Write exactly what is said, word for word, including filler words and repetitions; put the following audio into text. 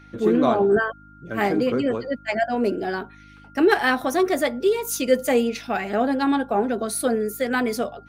本無啦，係呢呢個呢個大家都明㗎啦。咁啊誒，學生其實呢一次嘅制裁，我哋啱啱都講咗個信息啦，你所